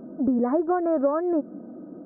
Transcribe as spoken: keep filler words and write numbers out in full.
ढिलाइ गर्ने रणनीति